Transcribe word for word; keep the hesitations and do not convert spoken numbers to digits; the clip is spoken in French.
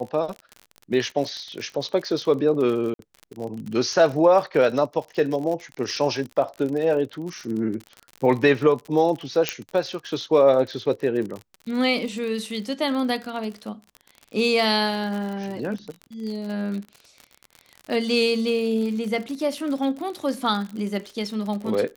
pas. Mais je pense, je pense pas que ce soit bien de, de savoir qu'à n'importe quel moment, tu peux changer de partenaire et tout. Je, pour le développement, tout ça, je suis pas sûr que ce soit, que ce soit terrible. Ouais, je suis totalement d'accord avec toi. Et, euh, Génial, ça. et puis, euh, euh, les, les, les applications de rencontres, enfin, les applications de rencontres, Ouais.